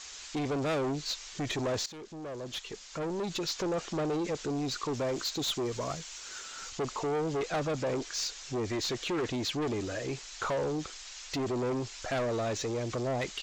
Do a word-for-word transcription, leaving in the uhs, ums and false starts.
even those who to my certain knowledge kept only just enough money at the musical banks to swear by, would call the other banks, where their securities really lay, cold, deadening, paralysing, and the like.